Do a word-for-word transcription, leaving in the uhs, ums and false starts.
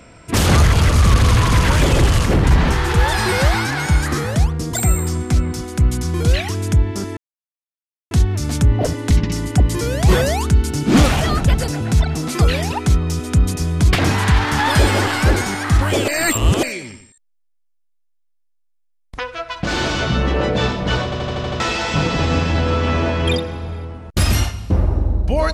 Board